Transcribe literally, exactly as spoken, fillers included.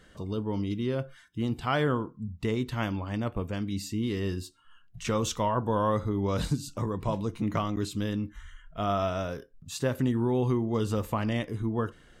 The liberal media, the entire daytime lineup of N B C is Joe Scarborough, who was a Republican congressman, uh, Stephanie Ruhle, who was a finan- who worked